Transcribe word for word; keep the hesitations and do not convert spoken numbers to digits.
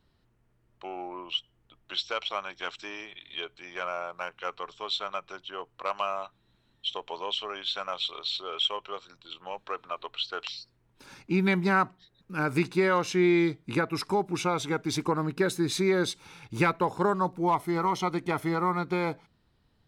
που πιστέψανε και αυτοί, γιατί για να, να κατορθώσει ένα τέτοιο πράγμα στο ποδόσφαιρο ή σε, ένα, σε, σε όποιο αθλητισμό πρέπει να το πιστέψει. Είναι μια δικαίωση για τους κόπους σας, για τις οικονομικές θυσίες, για το χρόνο που αφιερώσατε και αφιερώνετε